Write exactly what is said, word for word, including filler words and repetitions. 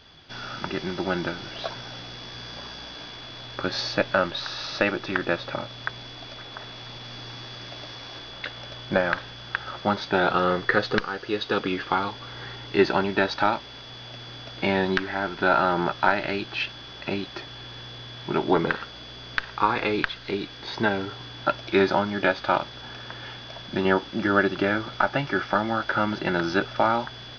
get into the Windows. Put sa um, save it to your desktop. Now, once the um, custom I P S W file is on your desktop, and you have the um, I H eight, wait a minute, I H eight Snow uh, is on your desktop, then you're you're ready to go. I think your firmware comes in a zip file.